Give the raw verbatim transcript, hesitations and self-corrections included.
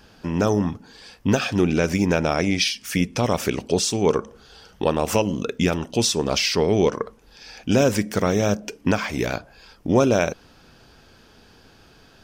النوم نحن الذين نعيش في ترف القصور ونظل ينقصنا الشعور، لا ذكريات نحيا ولا